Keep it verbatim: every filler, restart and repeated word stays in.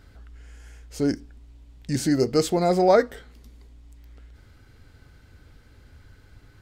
So you see that this one has a like.